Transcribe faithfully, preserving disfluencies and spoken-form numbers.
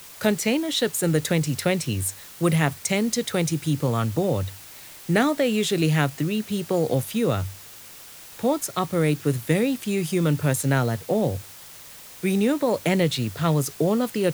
Container ships in the twenty twenties would have ten to twenty people on board. Now they usually have three people or fewer. Ports operate with very few human personnel at all. Renewable energy powers all of the